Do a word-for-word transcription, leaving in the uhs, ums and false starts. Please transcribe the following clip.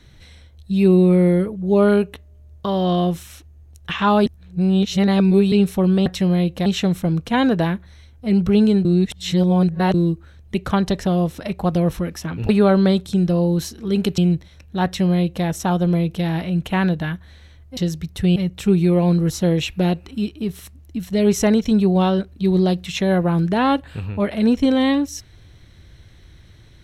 your work of how I'm bringing information from Canada and bringing that to the context of Ecuador, for example. You are making those links in Latin America, South America, and Canada, just between uh, through your own research. But if if there is anything you want, you would like to share around that, mm-hmm. or anything else.